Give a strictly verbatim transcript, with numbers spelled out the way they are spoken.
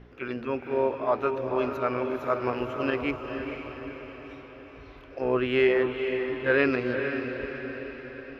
परिंदों को आदत हो इंसानों के साथ मानूस होने की और ये डरे नहीं।